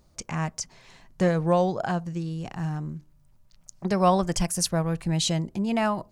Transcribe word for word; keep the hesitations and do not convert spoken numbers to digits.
at the role of the um, the role of the Texas Railroad Commission. And, you know,